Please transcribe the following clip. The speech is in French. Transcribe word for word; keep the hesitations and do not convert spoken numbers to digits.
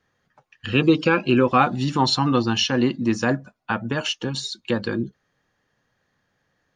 Rebecca et Laura vivent ensemble dans un chalet des Alpes à Berchtesgaden.